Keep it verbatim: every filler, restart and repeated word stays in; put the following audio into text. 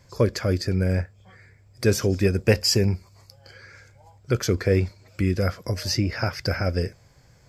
quite tight in there. It does hold the other bits in. Looks okay, but you'd have, obviously have to have it